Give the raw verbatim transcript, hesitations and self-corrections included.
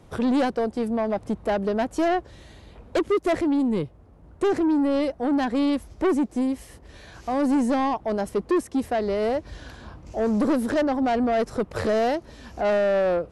relis attentivement ma petite table des matières. Et puis terminé. Terminé, on arrive positif en se disant on a fait tout ce qu'il fallait. On devrait normalement être prêt. Euh,